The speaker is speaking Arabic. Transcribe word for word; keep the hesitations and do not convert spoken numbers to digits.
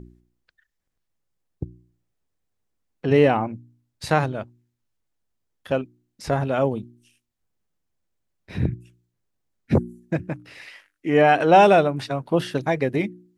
ليه يا عم؟ سهلة. خل... سهلة أوي. يا لا لا لا، مش هنخش الحاجة دي.